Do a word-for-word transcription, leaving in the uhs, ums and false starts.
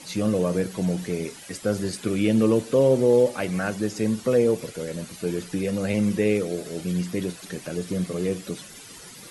lo va a ver como que estás destruyéndolo todo, hay más desempleo, porque obviamente estoy despidiendo gente o, o ministerios que tal vez tienen proyectos